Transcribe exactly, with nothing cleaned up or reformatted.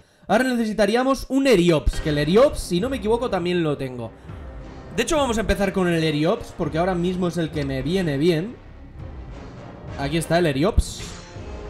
Ahora necesitaríamos un Eriops, que el Eriops, si no me equivoco, también lo tengo. De hecho, vamos a empezar con el Eriops, porque ahora mismo es el que me viene bien. Aquí está el Eriops.